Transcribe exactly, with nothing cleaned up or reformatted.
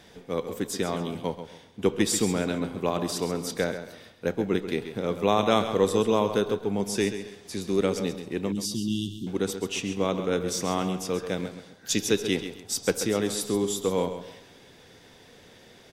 oficiálního dopisu jménem vlády Slovenské republiky. Vláda rozhodla o této pomoci, chci zdůraznit, jednomyslně bude spočívat ve vyslání celkem třiceti specialistů, z toho